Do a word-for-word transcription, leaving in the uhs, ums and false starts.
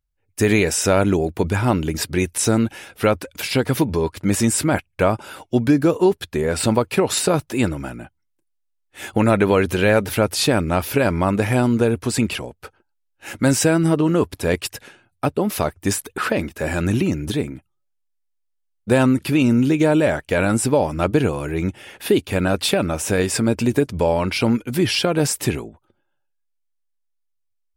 Teresa låg på behandlingsbritsen för att försöka få bukt med sin smärta och bygga upp det som var krossat inom henne. Hon hade varit rädd för att känna främmande händer på sin kropp. Men sen hade hon upptäckt att de faktiskt skänkte henne lindring. Den kvinnliga läkarens vana beröring fick henne att känna sig som ett litet barn som vyssades till ro.